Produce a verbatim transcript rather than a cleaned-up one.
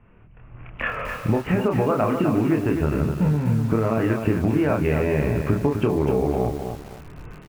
뭐 캐서 뭐가 나올지는 모르겠어요 저는. 음. 그러나 이렇게 무리하게 불법적으로